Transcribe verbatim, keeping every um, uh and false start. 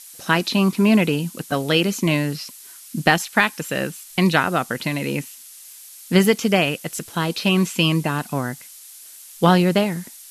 Supply Chain Community with the latest news, best practices, and job opportunities. Visit today at supply chain scene dot org. While you're there,